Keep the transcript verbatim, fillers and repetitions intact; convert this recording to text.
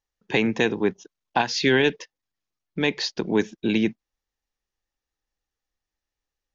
painted with azurite mixed with lead.